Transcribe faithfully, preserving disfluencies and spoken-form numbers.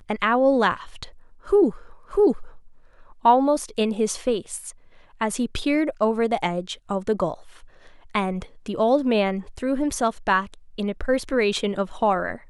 An owl laughed, hoo, hoo, almost in his face, as he peered over the edge of the gulf, and the old man threw himself back in a perspiration of horror.